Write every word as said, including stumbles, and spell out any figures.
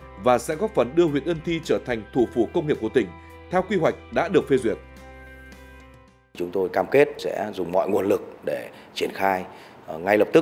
và sẽ góp phần đưa huyện Ân Thi trở thành thủ phủ công nghiệp của tỉnh theo quy hoạch đã được phê duyệt. Chúng tôi cam kết sẽ dùng mọi nguồn lực để triển khai ngay lập tức